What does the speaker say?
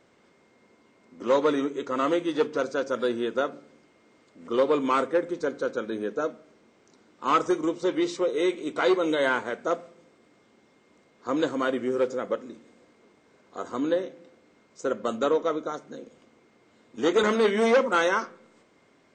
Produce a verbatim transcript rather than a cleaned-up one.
global economy की जब चर्चा चल रही है, तब ग्लोबल मार्केट की चर्चा चल रही है, तब आर्थिक रूप से विश्व एक इकाई बन गया है, तब हमने हमारी व्यूहरचना बदली और हमने सिर्फ बंदरों का विकास नहीं, लेकिन हमने व्यू ये अपनाया